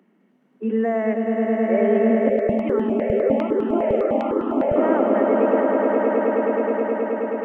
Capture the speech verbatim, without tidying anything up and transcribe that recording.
Il eh,